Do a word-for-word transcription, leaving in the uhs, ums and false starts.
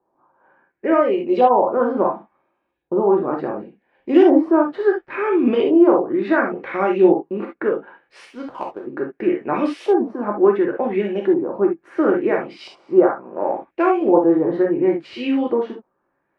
然后你你教我那是什么？我说我为什么要教你？你的意思啊，就是他没有让他有一个思考的一个点，然后甚至他不会觉得哦，原来那个人会这样想哦。当我的人生里面几乎都是